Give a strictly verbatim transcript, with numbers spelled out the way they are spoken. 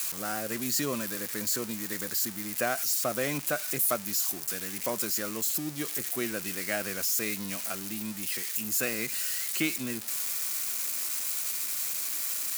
La revisione delle pensioni di reversibilità spaventa e fa discutere. L'ipotesi allo studio è quella di legare l'assegno all'indice I S E E che nel